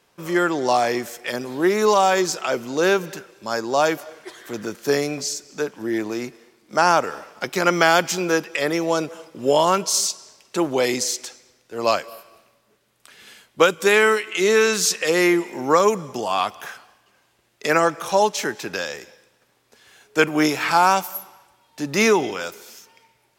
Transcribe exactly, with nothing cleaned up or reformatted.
your life and realize I've lived my life for the things that really matter. I can't imagine that anyone wants to waste their life. But there is a roadblock in our culture today that we have to deal with.